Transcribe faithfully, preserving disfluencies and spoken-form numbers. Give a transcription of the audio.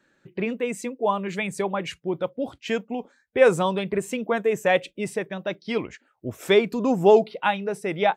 trinta e cinco anos, venceu uma disputa por título pesando entre cinquenta e sete e setenta quilos. O feito do Volk ainda seria